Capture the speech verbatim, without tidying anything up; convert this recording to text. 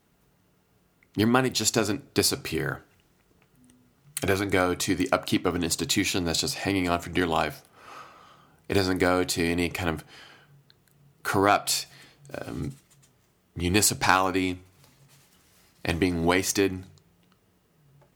Your money just doesn't disappear. It doesn't go to the upkeep of an institution that's just hanging on for dear life. It doesn't go to any kind of corrupt um, municipality and being wasted.